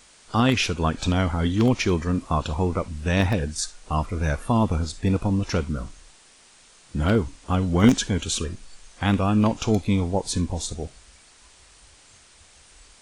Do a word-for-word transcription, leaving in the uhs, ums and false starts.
I should like to know how your children are to hold up their heads after their father has been upon the treadmill. No, I won't go to sleep, and I'm not talking of what's impossible.